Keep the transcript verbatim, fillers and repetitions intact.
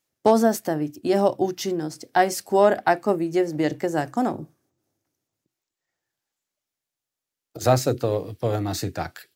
pozastaviť jeho účinnosť aj skôr, ako vyjde v zbierke zákonov? Zase to poviem asi tak.